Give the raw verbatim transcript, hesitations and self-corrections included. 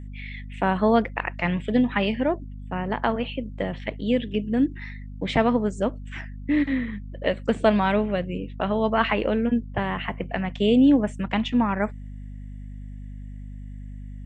فهو ج- كان المفروض انه هيهرب، فلقى واحد فقير جدا وشبهه بالظبط. القصة المعروفة دي. فهو بقى هيقول له انت هتبقى مكاني، وبس ما كانش معرفه